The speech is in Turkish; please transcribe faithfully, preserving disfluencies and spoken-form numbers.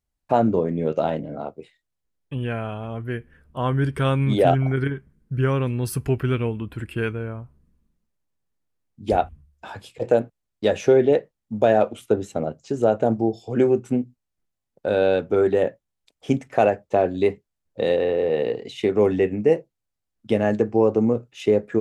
Han da oynuyordu aynen abi. Ya abi, Amerikan Ya filmleri bir ara nasıl popüler oldu Türkiye'de ya. ya hakikaten ya şöyle bayağı usta bir sanatçı. Zaten bu Hollywood'un e, böyle Hint karakterli e, şey rollerinde genelde bu adamı şey